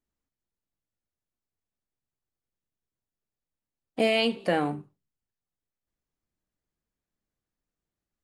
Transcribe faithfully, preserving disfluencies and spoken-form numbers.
É, então.